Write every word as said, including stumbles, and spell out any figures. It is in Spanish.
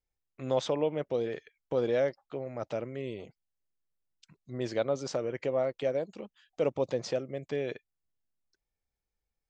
no solo me podría, podría como matar mi, mis ganas de saber qué va aquí adentro, pero potencialmente